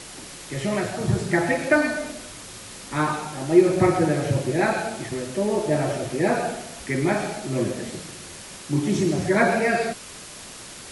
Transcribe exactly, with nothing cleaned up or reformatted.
que son las cosas que afectan a la mayor parte de la sociedad y sobre todo de la sociedad que más lo necesita. Muchísimas gracias.